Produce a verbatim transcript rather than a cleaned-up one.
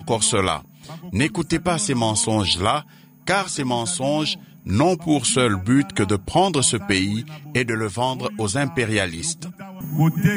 encore cela. N'écoutez pas ces mensonges-là, car ces mensonges n'ont pour seul but que de prendre ce pays et de le vendre aux impérialistes.